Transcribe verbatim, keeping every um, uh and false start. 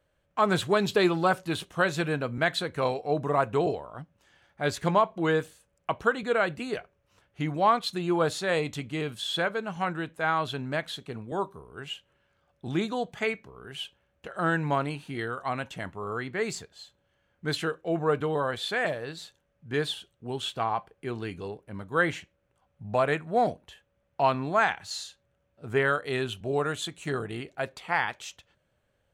On this Wednesday, the leftist president of Mexico, Obrador, has come up with a pretty good idea. He wants the U S A to give seven hundred thousand Mexican workers legal papers to earn money here on a temporary basis. Mister Obrador says this will stop illegal immigration, but it won't unless there is border security attached